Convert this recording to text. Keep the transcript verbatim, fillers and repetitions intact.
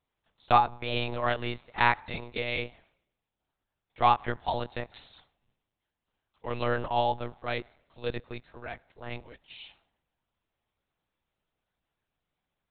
Stop being, or at least acting, gay. Drop your politics, or learn all the right politically correct language.